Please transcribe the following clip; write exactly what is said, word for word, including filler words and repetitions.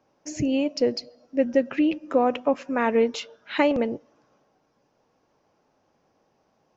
associated with the Greek god of marriage, Hymen.